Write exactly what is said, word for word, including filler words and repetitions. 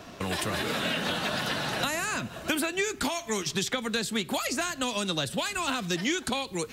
Donald Trump. I am. There was a new cockroach discovered this week. Why is that not on the list? Why not have the new cockroach?